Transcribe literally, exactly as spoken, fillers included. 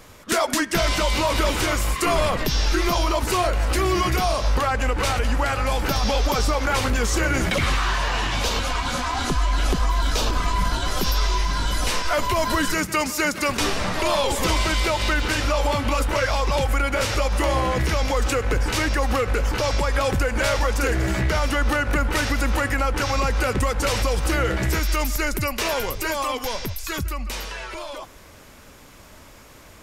Yeah, we came to blow your system. You know what I'm saying? You know. Bragging about it, you had it all down. But what's up now when your shit is? And fuck system, system, blow. Stupid, stupid, big low on blood spray all over the nest of drums. Some worshiping, finger ripping, fuck white out and heretic. Boundary ripping, frequency breaking out, doing like that. Drug tells those tears. System, system, blower, system, system, blower.